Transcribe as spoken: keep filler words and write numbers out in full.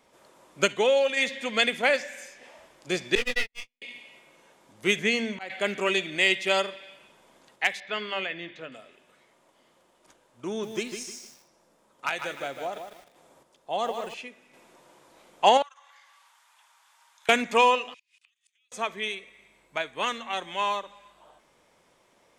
The goal is to manifest this divinity within by controlling nature, external and internal. Do this either by work or worship, or control philosophy by one or more